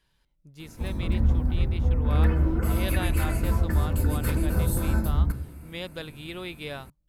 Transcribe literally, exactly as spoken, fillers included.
जिसलै मेरी छुट्टियें दी शुरुआत एयरलाइन आसेआ समान गोआने कन्नै होई तां में दलगीर होई गेआ।